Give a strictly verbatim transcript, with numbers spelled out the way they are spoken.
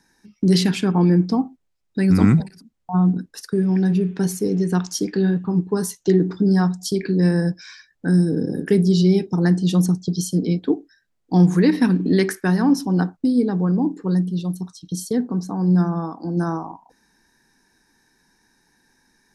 des chercheurs en même temps. Par exemple, Mhm. euh, parce qu'on a vu passer des articles comme quoi c'était le premier article euh, euh, rédigé par l'intelligence artificielle et tout. On voulait faire l'expérience, on a payé l'abonnement pour l'intelligence artificielle, comme ça on a, on a